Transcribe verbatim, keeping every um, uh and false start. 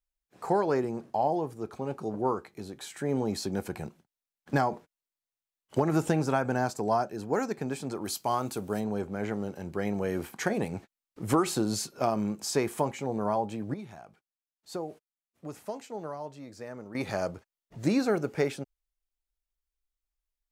correlating all of the clinical work is extremely significant. Now, one of the things that I've been asked a lot is, what are the conditions that respond to brainwave measurement and brainwave training versus, um, say, functional neurology rehab? So with functional neurology exam and rehab, these are the patients